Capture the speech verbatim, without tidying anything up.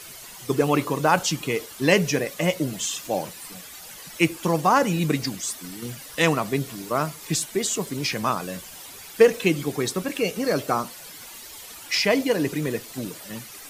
dobbiamo ricordarci che leggere è uno sforzo e trovare i libri giusti è un'avventura che spesso finisce male. Perché dico questo? Perché in realtà scegliere le prime letture